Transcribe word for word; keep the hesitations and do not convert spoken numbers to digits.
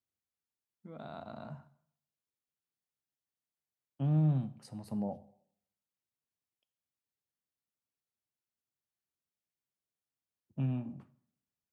うわー。うん、そもそも。うん。